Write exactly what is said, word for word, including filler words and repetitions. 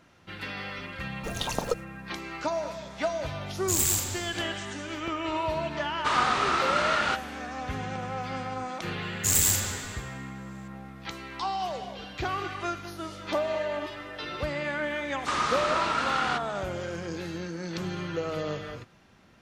Cause your truth it is true, God. All the comforts of home, where your soul lies.